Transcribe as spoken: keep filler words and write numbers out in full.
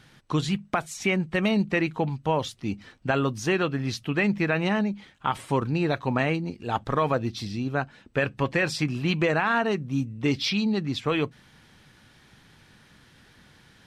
così pazientemente ricomposti dallo zelo degli studenti iraniani a fornire a Khomeini la prova decisiva per potersi liberare di decine di suoi